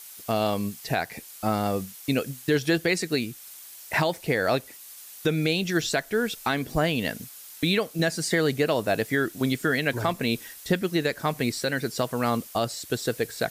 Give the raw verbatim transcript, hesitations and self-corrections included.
um, tech. Uh, you know, there's just basically healthcare, like the major sectors I'm playing in. But you don't necessarily get all of that. If you're when if you're in a right. company, typically that company centers itself around a specific sector.